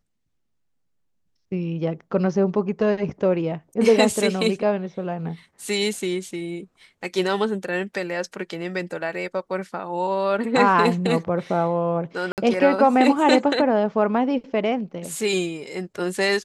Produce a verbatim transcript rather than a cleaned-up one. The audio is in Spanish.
Sí, ya conoces un poquito de la historia de Sí, gastronómica venezolana. sí, sí, sí. Aquí no vamos a entrar en peleas por quién inventó la arepa, por favor. Ay, no, por favor. No, no Es que quiero. comemos arepas, pero de formas diferentes. Sí, entonces